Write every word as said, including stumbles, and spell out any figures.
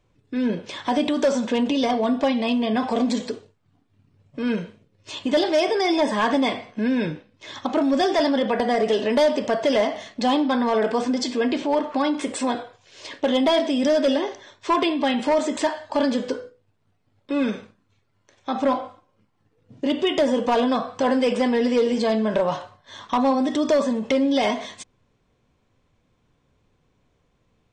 ம் அதே two thousand டுவெண்ட்டில one point nine என்ன குறைஞ்சிருத்து. ம் இதெல்லாம் வேதனை இல்ல, சாதனை. ம் அப்புறம் முதல் தலைமுறை பட்டதாரிகள் ரெண்டாயிரத்தி பத்துல join பண்ணவாளோட percentage twenty four point six one இப்ப ரெண்டாயிரத்தி இருபதுல ஃபோர்டீன் பாயிண்ட் ஃபோர் சிக்ஸா குறைஞ்சிருத்து. ம் அப்புறம் ரிப்பீட்டர்ஸ் இருப்பாளனோ தொடர்ந்து எக்ஸாம் எழுதி எழுதி ஜாயின் பண்றவா, அவன் வந்து டூ தௌசண்ட் டென்ல